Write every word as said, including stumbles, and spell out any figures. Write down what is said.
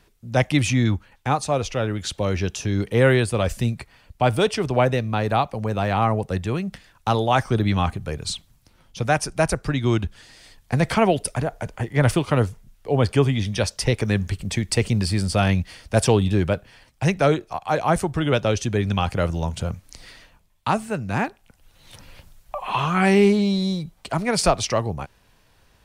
that gives you outside Australia exposure to areas that I think, by virtue of the way they're made up and where they are and what they're doing, are likely to be market beaters. So that's that's a pretty good, and they're kind of all, I, I, again, I feel kind of almost guilty using just tech and then picking two tech indices and saying that's all you do. But I think though, I, I feel pretty good about those two beating the market over the long term. Other than that, I, I'm going to start to struggle, mate.